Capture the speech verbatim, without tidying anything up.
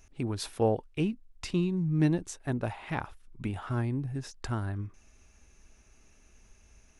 He was full eighteen minutes and a half behind his time.